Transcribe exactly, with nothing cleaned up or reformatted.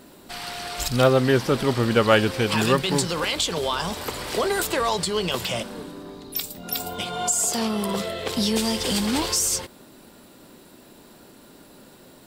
Na, mir ist der Truppe wieder beigetreten. Haven't been to the ranch in a while. Wonder if they're all doing okay. So, you like animals?